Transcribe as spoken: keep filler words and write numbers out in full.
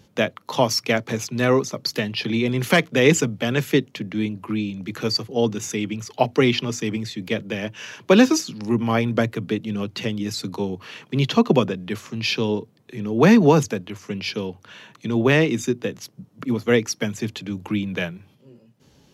that cost gap has narrowed substantially. And in fact, there is a benefit to doing green because of all the savings, operational savings you get there. But let's just rewind back a bit, you know, ten years ago. When you talk about that differential, you know, where was that differential? You know, where is it that it was very expensive to do green then?